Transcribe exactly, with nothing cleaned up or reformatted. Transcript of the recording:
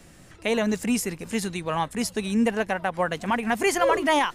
கையில் வந்து ஃப்ரீஸ் இருக்குது. ஃப்ரீஸ் தூக்கி போடலாம். ஃப்ரீஸ் தூக்கி இந்த இடத்துல கரெக்டாக போட்டாச்சு. மாட்டிக்கிட்டா ஃப்ரீஸில் மாட்டிக்கிட்டாயா?